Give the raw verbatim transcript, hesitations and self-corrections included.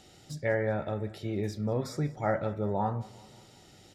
This area of the key is mostly part of the long